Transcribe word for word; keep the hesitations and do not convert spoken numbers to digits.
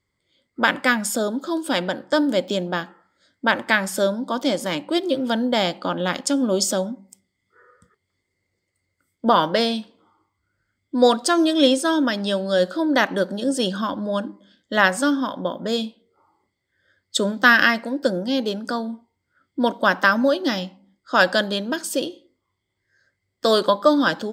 Bạn càng sớm không phải bận tâm về tiền bạc, bạn càng sớm có thể giải quyết những vấn đề còn lại trong lối sống. Bỏ bê. Một trong những lý do mà nhiều người không đạt được những gì họ muốn là do họ bỏ bê. Chúng ta ai cũng từng nghe đến câu một quả táo mỗi ngày, khỏi cần đến bác sĩ. Tôi có câu hỏi thú